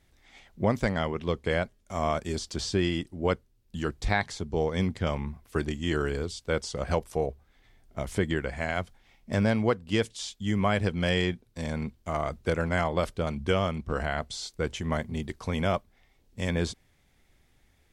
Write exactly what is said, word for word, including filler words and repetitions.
One thing I would look at uh, is to see what your taxable income for the year is. That's a helpful uh, figure to have. And then what gifts you might have made and uh, that are now left undone, perhaps, that you might need to clean up. And is